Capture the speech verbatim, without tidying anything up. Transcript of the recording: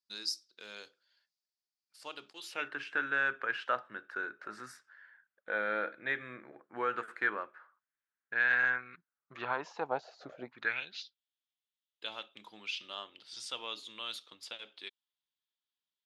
ist, äh, vor der Bushaltestelle bei Stadtmitte. Das ist äh, neben World of Kebab. Ähm, wie heißt der? Weißt du zufällig, wie der heißt? Der hat einen komischen Namen. Das ist aber so ein neues Konzept.